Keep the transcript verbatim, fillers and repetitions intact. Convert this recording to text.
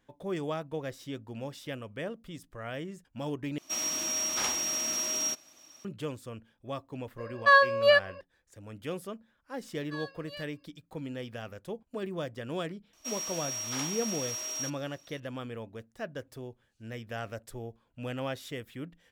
Koyo wa ngoga cia ngumo cia Nobel Peace Prize maundu-ini Johnson wa kuma bũrũri wa England. Simon Johnson aciarirwo kuri tariki ikumi na ithathatũ mweri wa Januari mwaka wa ngiri ĩmwe na magana kenda ma mĩrongo ĩtandatũ na ithathatũ mwena wa Sheffield